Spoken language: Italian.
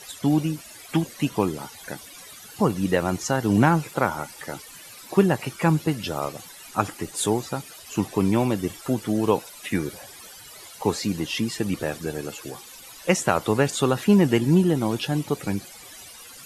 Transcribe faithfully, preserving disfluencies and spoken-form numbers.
studi tutti con l'H. Poi vide avanzare un'altra H, quella che campeggiava, altezzosa, sul cognome del futuro Führer. Così decise di perdere la sua. È stato verso la fine del millenovecentotrenta